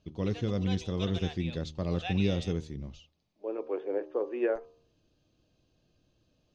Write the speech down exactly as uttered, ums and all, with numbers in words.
El Colegio de Administradores de Fincas para las comunidades de vecinos. Bueno, pues en estos días